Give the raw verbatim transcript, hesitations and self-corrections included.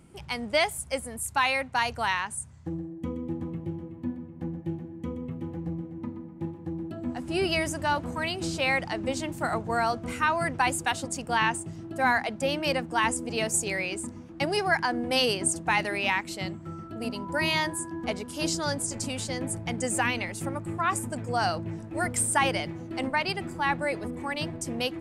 And this is inspired by glass. A few years ago, Corning shared a vision for a world powered by specialty glass through our A Day Made of Glass video series, and we were amazed by the reaction. Leading brands, educational institutions, and designers from across the globe were excited and ready to collaborate with Corning to make